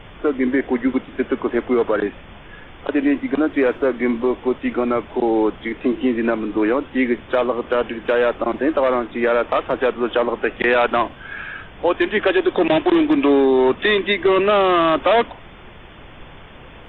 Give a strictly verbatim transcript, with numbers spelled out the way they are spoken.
Gimbe Kuju Tito Hepu Adin Gigantia Gimbo Kotigana Ko thinking in Amandoyo, Tig Chalata Jaya Tantan, Tarantia, Tata Chalata Kea down. O Tinti Kaja to Komampungundo, Tinti Gona, Talk.